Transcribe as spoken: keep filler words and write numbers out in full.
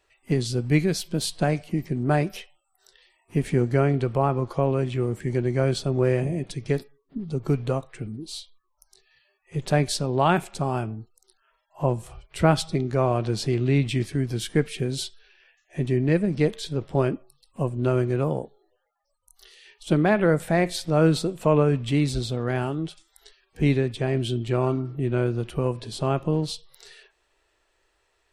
is the biggest mistake you can make if you're going to Bible college or if you're going to go somewhere to get the good doctrines. It takes a lifetime of trusting God as He leads you through the Scriptures, and you never get to the point of knowing it all. As a matter of fact, those that followed Jesus around, Peter, James and John, you know, the twelve disciples,